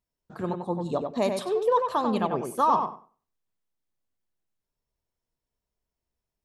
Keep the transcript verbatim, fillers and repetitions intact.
그러면 거기 옆에 청기화타운이라고 있어.